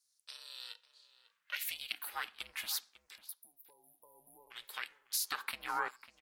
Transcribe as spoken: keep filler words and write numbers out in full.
I think you get quite interested and quite stuck in your own